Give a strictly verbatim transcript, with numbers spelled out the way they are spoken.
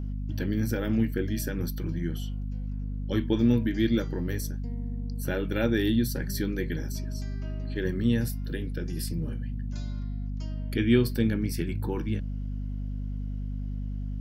y también hará muy feliz a nuestro Dios. Hoy podemos vivir la promesa: saldrá de ellos acción de gracias. Jeremías treinta diecinueve. Que Dios tenga misericordia